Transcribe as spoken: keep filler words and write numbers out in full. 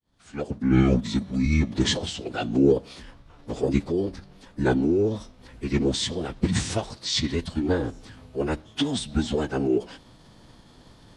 Fleur bleue, on disait oui, des chansons d'amour. Vous vous rendez compte? L'amour est l'émotion la plus forte chez l'être humain. On a tous besoin d'amour.